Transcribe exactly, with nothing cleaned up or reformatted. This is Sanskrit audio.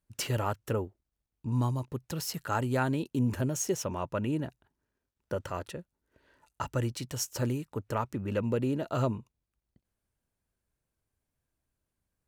ध्यरात्रौ मम पुत्रस्य कार्याने इन्धनस्य समापनेन, तथा च अपरिचितस्थले कुत्रापि विलम्बनेन अहं